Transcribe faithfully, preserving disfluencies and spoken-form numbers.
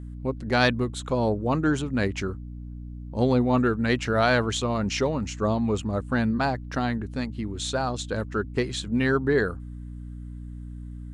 what the guidebooks call wonders of nature. Only wonder of nature I ever saw in Schoenstrom was my friend Mac trying to think he was soused after a case of near beer.